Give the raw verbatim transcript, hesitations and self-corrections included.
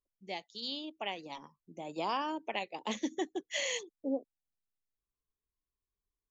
de aquí para allá, de allá para acá.